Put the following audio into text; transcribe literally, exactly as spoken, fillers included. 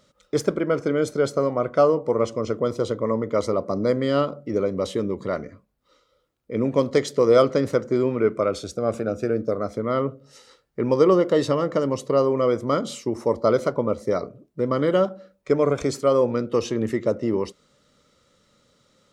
Este primer trimestre ha estado marcado por las consecuencias económicas de la pandemia y de la invasión de Ucrania. En un contexto de alta incertidumbre para el sistema financiero internacional, el modelo de CaixaBank ha demostrado una vez más su fortaleza comercial, de manera que hemos registrado aumentos significativos